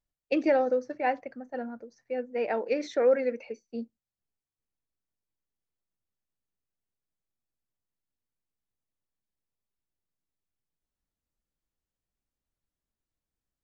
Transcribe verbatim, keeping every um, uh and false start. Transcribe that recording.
انتي لو هتوصفي عيلتك مثلا هتوصفيها ازاي، او ايه الشعور اللي بتحسيه؟